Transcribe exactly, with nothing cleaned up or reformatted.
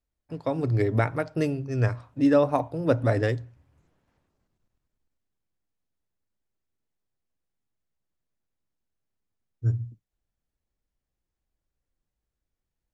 Cũng có một người bạn Bắc Ninh như nào, đi đâu họ cũng bật bài đấy. Ừ.